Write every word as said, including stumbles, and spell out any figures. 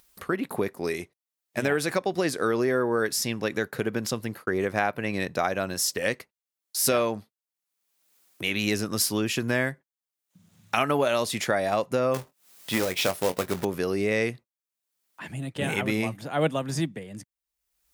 pretty quickly. And yeah. there was a couple plays earlier where it seemed like there could have been something creative happening and it died on his stick. So maybe he isn't the solution there. I don't know what else you try out, though. Do you like shuffle up like a Beauvillier? I mean, again, maybe. I would love to, I would love to see Baines